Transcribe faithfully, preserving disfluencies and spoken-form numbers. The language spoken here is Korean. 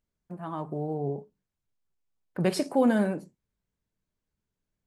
당하고 그 멕시코는